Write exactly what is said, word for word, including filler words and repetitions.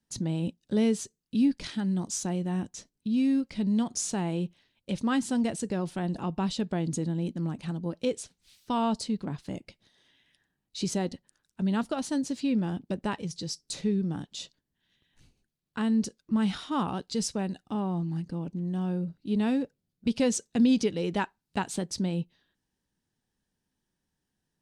to me, Liz, you cannot say that. You cannot say, if my son gets a girlfriend, I'll bash her brains in and eat them like Hannibal. It's far too graphic. She said, I mean, I've got a sense of humour, but that is just too much. And my heart just went, oh my God, no, you know, because immediately that, that said to me,